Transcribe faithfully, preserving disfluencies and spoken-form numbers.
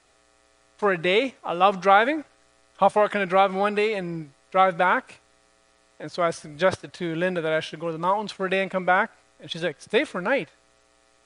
for a day. I love driving. How far can I drive in one day and drive back? And so I suggested to Linda that I should go to the mountains for a day and come back. And she's like, stay for a night.